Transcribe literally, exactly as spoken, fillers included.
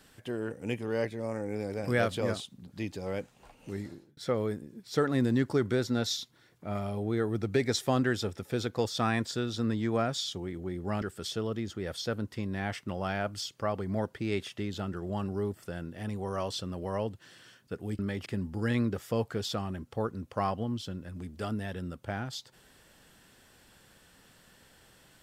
A nuclear reactor on or anything like that? We have yeah. detail, right? We so certainly in the nuclear business, uh, we are we're the biggest funders of the physical sciences in the U S We we run our facilities. We have seventeen national labs, probably more P H Ds under one roof than anywhere else in the world that we can bring to focus on important problems, and, and we've done that in the past.